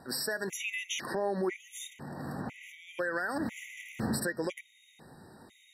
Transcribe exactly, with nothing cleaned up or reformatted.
seventeen inch chrome wheels way around. Let's take a look.